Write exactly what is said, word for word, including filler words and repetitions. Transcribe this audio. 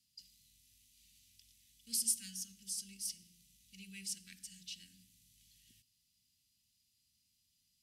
Wilson stands up and salutes him, yet he waves her back to her chair.